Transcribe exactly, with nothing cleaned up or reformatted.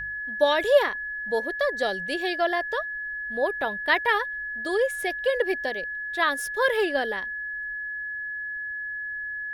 ବଢ଼ିଆ! ବହୁତ ଜଲ୍ଦି ହେଇଗଲା ତ! ମୋ ଟଙ୍କାଟା ଦୁଇ ସେକେଣ୍ଡ୍ ଭିତରେ ଟ୍ରାନ୍ସଫର୍ ହେଇଗଲା!